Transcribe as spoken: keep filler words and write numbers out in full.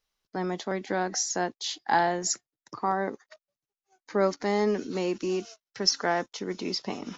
Anti-inflammatory drugs such as carprofen may be prescribed to reduce pain.